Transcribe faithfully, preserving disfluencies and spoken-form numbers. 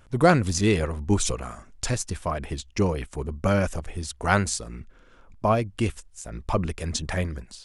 The Grand Vizier of Bussorah testified his joy for the birth of his grandson by gifts and public entertainments.